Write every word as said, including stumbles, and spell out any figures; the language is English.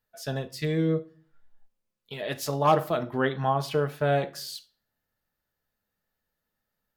in it too. You know, it's a lot of fun. Great monster effects.